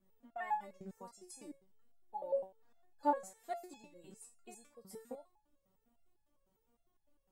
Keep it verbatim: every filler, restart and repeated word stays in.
by one hundred forty-two, or cos fifty degrees is equal to four.